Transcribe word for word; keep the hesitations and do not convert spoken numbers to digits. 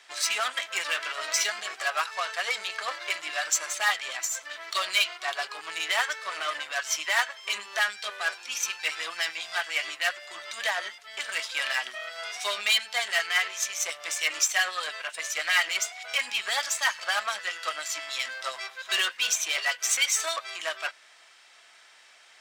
y reproducción del trabajo académico en diversas áreas. Conecta a la comunidad con la universidad en tanto partícipes de una misma realidad cultural y regional. Fomenta el análisis especializado de profesionales en diversas ramas del conocimiento. Propicia el acceso y la participación